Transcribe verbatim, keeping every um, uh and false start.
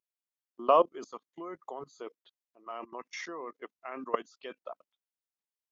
Love is a fluid concept and I am not sure if androids get that.